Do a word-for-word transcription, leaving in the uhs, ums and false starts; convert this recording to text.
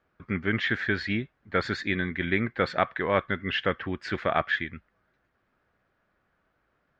Ich wünsche für Sie, dass es Ihnen gelingt, das Abgeordnetenstatut zu verabschieden.